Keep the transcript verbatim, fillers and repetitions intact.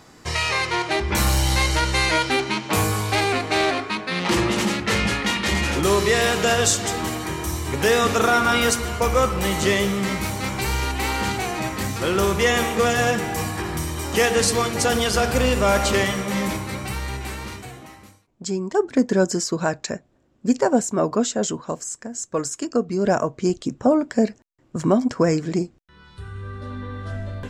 Lubię deszcz, gdy od rana jest pogodny dzień. Lubię mgłę, kiedy słońca nie zakrywa cień. Dzień dobry, drodzy słuchacze. Witam Was Małgosia Żuchowska z Polskiego Biura Opieki Polker w Mount Waverly.